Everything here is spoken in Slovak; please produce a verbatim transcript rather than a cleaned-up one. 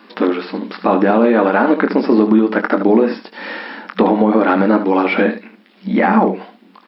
takže som spal ďalej, ale ráno, keď som sa zobudil, tak tá bolesť toho môjho ramena bola, že jau,